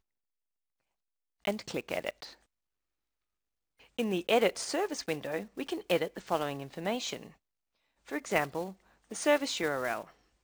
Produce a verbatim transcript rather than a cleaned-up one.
and click Edit. In the Edit Service window, we can edit the following information. For example, the service U R L.